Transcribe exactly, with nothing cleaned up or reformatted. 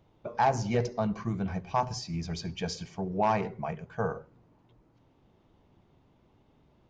As yet unproven hypotheses are suggested for why it might occur.